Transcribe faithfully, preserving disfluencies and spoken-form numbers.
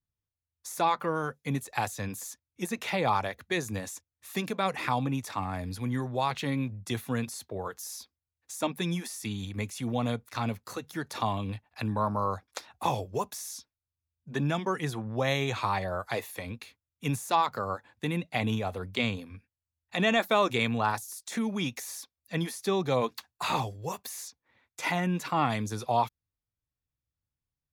Soccer, in its essence, is a chaotic business. Think about how many times when you're watching different sports, something you see makes you want to kind of click your tongue and murmur, oh, whoops. The number is way higher, I think, in soccer than in any other game. An N F L game lasts two weeks, and you still go, oh, whoops, ten times as often.